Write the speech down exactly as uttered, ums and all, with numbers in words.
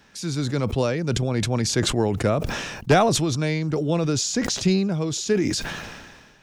Texas is going to play in the twenty twenty-six World Cup. Dallas was named one of the sixteen host cities.